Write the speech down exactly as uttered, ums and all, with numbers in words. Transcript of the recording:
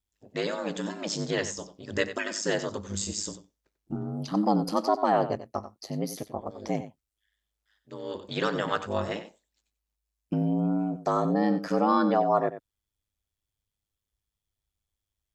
내용이 좀 흥미진진했어. 이거 넷플릭스에서도 볼 수 있어. 음, 한번 찾아봐야겠다. 재밌을 것 같아. 너 이런 영화 좋아해? 음, 나는 그런 영화를